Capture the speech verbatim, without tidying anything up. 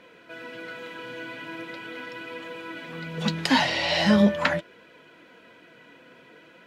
What the hell are you?